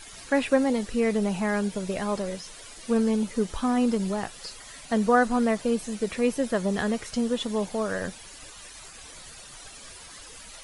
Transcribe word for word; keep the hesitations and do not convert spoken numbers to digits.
Fresh women appeared in the harems of the elders, women who pined and wept, and bore upon their faces the traces of an unextinguishable horror.